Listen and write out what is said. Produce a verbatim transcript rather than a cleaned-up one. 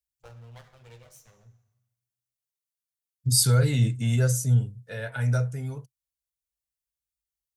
formou uma congregação. Isso aí. E assim, é, ainda tem outro.